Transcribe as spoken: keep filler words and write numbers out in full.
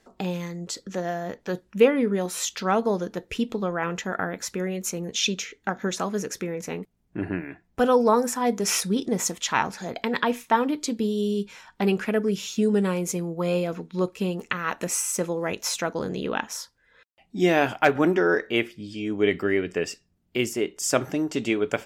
and the the very real struggle that the people around her are experiencing, that she tr- herself is experiencing, mm-hmm. but alongside the sweetness of childhood. And I found it to be an incredibly humanizing way of looking at the civil rights struggle in the U S. Yeah, I wonder if you would agree with this. Is it something to do with the